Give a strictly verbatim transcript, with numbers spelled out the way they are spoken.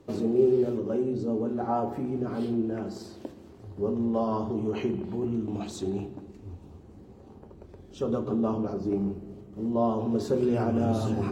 الكاظمين الغيظ والعافين عن الناس والله يحب المحسنين صدق الله العظيم اللهم صل على محمد